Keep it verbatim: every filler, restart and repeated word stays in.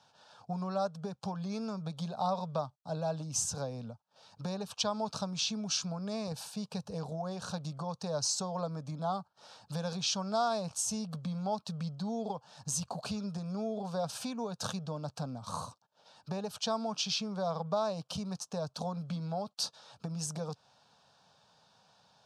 הוא נולד בפולין, בגיל ארבע עלה לישראל. ב-אלף תשע מאות חמישים ושמונה הפיק את אירועי חגיגות העשור למדינה, ולראשונה הציג בימות בידור, זיקוקין דנור ואפילו את חידון התנ"ך. ב-אלף תשע מאות שישים וארבע הקים את תיאטרון בימות במסגרת